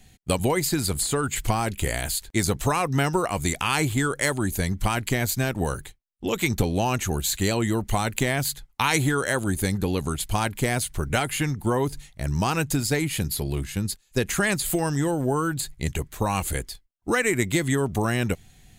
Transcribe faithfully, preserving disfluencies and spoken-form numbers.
The Voices of Search podcast is a proud member of the I Hear Everything podcast network. Looking to launch or scale your podcast? I Hear Everything delivers podcast production, growth, and monetization solutions that transform your words into profit. Ready to give your brand